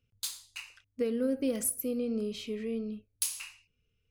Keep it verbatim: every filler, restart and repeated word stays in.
Theluthi ya sitini ni ishirini.